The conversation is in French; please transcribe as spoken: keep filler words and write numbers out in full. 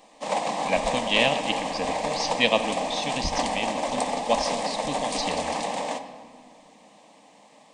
La première est que vous avez considérablement surestimé le taux de croissance potentiel.